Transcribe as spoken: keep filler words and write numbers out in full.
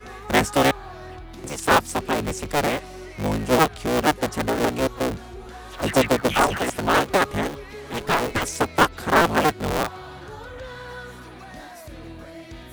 Restaurant साफ सफाई ॾिसी करे मुंहिंजो अखियूं रत छॾण लॻियो। जेको ॿुधाउ इस्तेमाल पिया थियनि, सफ़ा ख़राब हालत में हुआ।